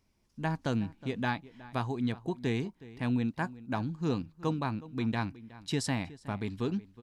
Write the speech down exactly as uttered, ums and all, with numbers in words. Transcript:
đa tầng, hiện đại và hội nhập quốc tế theo nguyên tắc đóng hưởng công bằng, bình đẳng, chia sẻ và bền vững.